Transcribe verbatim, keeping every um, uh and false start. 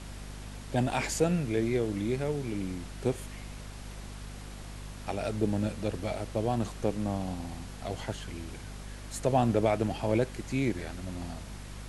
كان احسن ليا وليها وللطفل على قد ما نقدر بقى. طبعا اخترنا اوحش ال... بس طبعا ده بعد محاولات كتير، يعني ما